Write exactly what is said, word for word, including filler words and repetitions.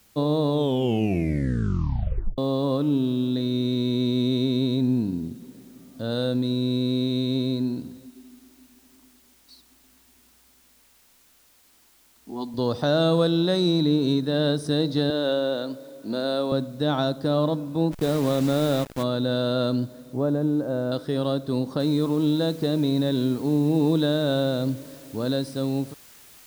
آمين. والضحى والليل إذا سجى ما ودعك ربك وما قلى وللآخرة خير لك من الأولى ولسوف